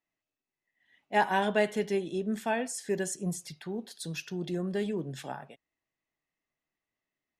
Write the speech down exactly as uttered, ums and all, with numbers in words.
Er arbeitete ebenfalls für das Institut zum Studium der Judenfrage.